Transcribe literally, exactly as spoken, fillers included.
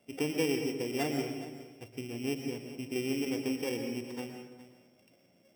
y tanto desde Tailandia hasta Indonesia, incluyendo la cuenca del Mekong.